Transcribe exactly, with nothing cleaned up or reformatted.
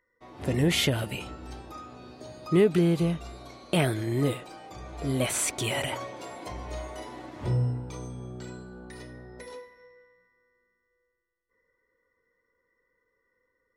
För nu kör vi. Nu blir det ännu läskigare.